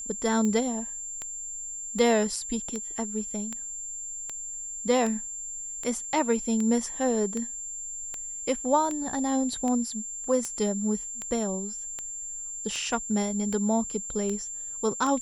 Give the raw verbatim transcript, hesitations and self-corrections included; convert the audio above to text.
But down there, there speaketh everything. There is everything misheard. If one announce one's wisdom with bells, the shopmen in the marketplace will out